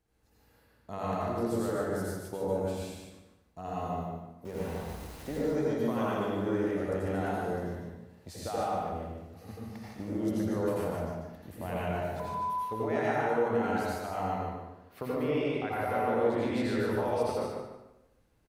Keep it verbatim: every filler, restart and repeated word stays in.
Uh, those records, twelve inch, um, you know, these are the things you find when you really, like, you're not there, you stop and you, you lose the girlfriend, you find out. The way I have organized, um, for me, I found it always easier to follow stuff